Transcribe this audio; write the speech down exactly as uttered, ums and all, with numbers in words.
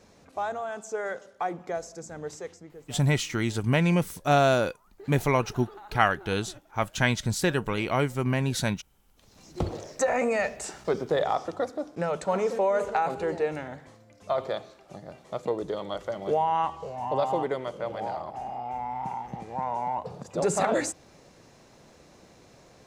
Final answer, I guess December sixth. Because and histories of many myth uh, mythological characters have changed considerably over many centuries. Dang it! Wait, the day after Christmas? No, twenty-fourth after dinner. Okay, okay. That's what we do in my family. Wah, wah, well, that's what we do in my family wah, now. Wah, wah. December.